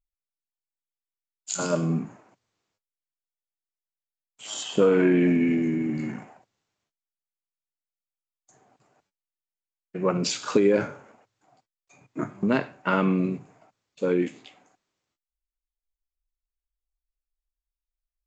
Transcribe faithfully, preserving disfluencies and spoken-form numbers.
Um, so everyone's clear on that. Um, so